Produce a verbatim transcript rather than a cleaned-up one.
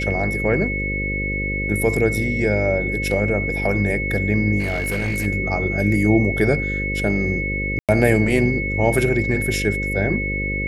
عشان عندي فاينل الفترة دي. الاتش ار بتحاول ان هي تكلمني عايزاني انزل على الاقل يوم وكده، عشان بقالنا يومين هو مفيش غير اتنين في الشيفت، فاهم؟